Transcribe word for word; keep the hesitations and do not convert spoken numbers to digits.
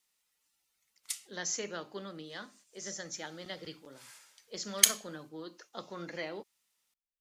La seva economia és essencialment agrícola, és molt reconegut el conreu de la vinya.